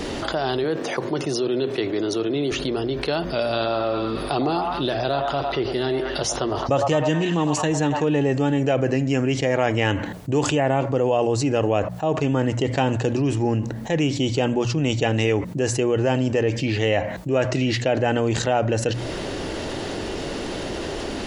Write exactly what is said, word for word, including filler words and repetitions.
خانوێت حکوومەتی زۆرینە پێک بێنە زۆرینی نیشتیمانی کە ئەمە لە عێراقا پێکهێنانی ئەستەمە. بەختیار جەمیل مامۆستای زانکۆ لە لێدوانێکدا بە دەنگی ئەمریکای ڕاگەیاند دۆخی عێراق بەرەو ئاڵۆزی دەڕوات. هاوپەیمانەتیەکان کە دروست بوون هەرێکێکیان بۆچوونێکیان هەیە و دەستێوەردانی دەرەکیش هەیە. دواتریش کاردانەوەی خراپ لەسەر